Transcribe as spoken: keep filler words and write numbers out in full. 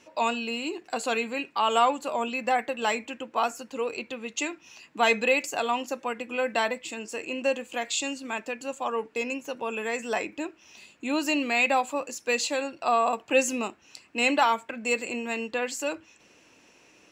only uh, sorry will allows only that light to pass through it which vibrates along a particular directions. In the refractions methods for obtaining the polarized light, use in made of a special uh, prism named after their inventors.